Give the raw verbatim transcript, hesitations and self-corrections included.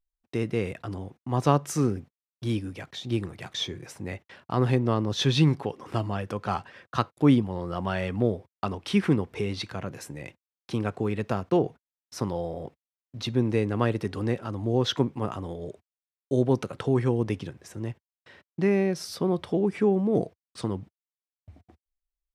でで、あの、マザー2ギーグ逆襲ギーグの逆襲ですね。あの辺の、あの、主人公の名前とか、かっこいいものの名前も、あの、寄付のページからですね、金額を入れた後、その、自分で名前入れてドネあの、申し込みま、あの、応募とか投票できるんですよね。で、その投票も、その